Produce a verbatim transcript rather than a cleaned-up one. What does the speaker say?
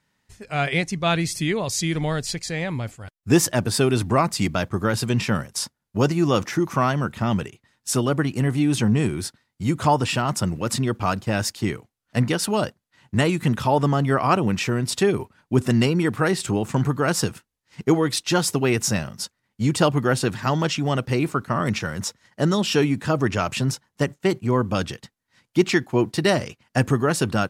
Uh, antibodies to you. I'll see you tomorrow at six a.m., my friend. This episode is brought to you by Progressive Insurance. Whether you love true crime or comedy, celebrity interviews or news, you call the shots on what's in your podcast queue. And guess what? Now you can call them on your auto insurance too with the Name Your Price tool from Progressive. It works just the way it sounds. You tell Progressive how much you want to pay for car insurance, and they'll show you coverage options that fit your budget. Get your quote today at progressive dot